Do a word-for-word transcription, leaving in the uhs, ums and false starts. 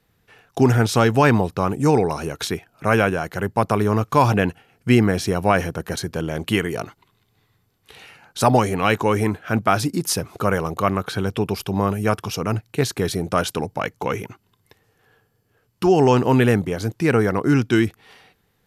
Kun hän sai vaimoltaan joululahjaksi Rajajääkäripataljoona kahden viimeisiä vaiheita käsitelleen kirjan. Samoihin aikoihin hän pääsi itse Karjalan kannakselle tutustumaan jatkosodan keskeisiin taistelupaikkoihin. Tuolloin Onni Lempiäisen tiedonjano yltyi